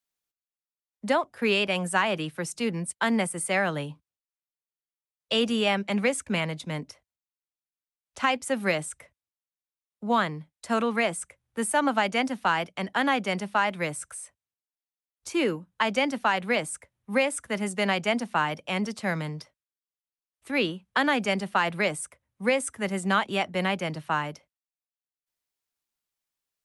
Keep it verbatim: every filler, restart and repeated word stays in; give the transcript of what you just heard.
Don't create anxiety for students unnecessarily. A D M and risk management. Types of risk. one. Total risk, the sum of identified and unidentified risks. two. Identified risk, risk that has been identified and determined. three. Unidentified risk, risk that has not yet been identified.